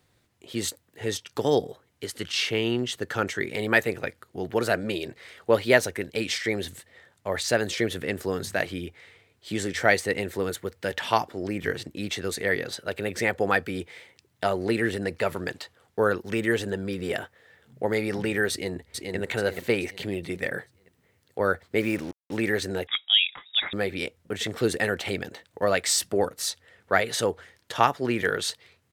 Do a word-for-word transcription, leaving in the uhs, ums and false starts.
he's his goal is to change the country. And you might think like, well, what does that mean? Well, he has like an eight streams of, or seven streams of influence that he, he usually tries to influence with the top leaders in each of those areas. Like an example might be uh, leaders in the government, or leaders in the media, or maybe leaders in in the kind of the faith community there, or maybe leaders in the maybe which includes entertainment or like sports, right? So top leaders